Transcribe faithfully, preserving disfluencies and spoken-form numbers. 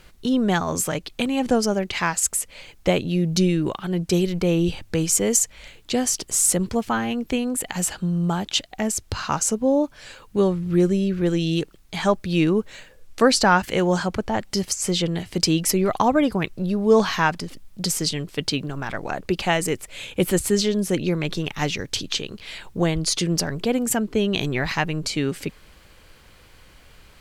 emails, like any of those other tasks that you do on a day-to-day basis, just simplifying things as much as possible will really, really help you. First off, it will help with that decision fatigue. So you're already going, you will have de- decision fatigue no matter what, because it's it's decisions that you're making as you're teaching. When students aren't getting something and you're having to figure